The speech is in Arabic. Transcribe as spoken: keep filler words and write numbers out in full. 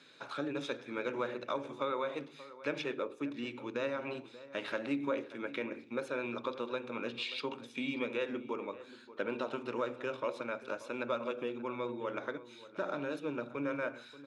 هتخلّي نَفْسك في مجال واحد أو في فرع واحد، ده مش هيبقى مفيد ليك، وده يعني هيخلّيك واقف في مكانك. مثلًا لا قدّر الله أنت ما لقيتش شغل في مجال البرمجة، طَب أنت هتفضل واقف كده خلاص أنا هاستنى بقى لغاية ما ييجي برمجة والّا حاجة؟ لأ، أنا لازمًا أكون أنا